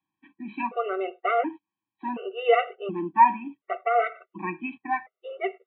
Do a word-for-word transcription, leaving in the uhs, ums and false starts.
Descripció fonamental són guies, inventaris, catàlegs, registres, índexs